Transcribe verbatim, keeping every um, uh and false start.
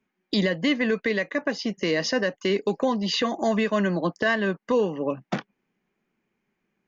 Il a développé la capacité à s'adapter aux conditions environnementales pauvres.